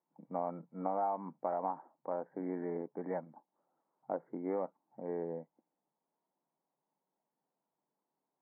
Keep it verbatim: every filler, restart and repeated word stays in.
no, no daban para más, para seguir eh, peleando. Así que bueno, eh,